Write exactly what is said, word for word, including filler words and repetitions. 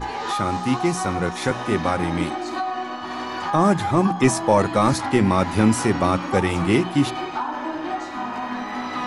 शांति के संरक्षक के बारे में। आज हम इस पॉडकास्ट के माध्यम से बात करेंगे कि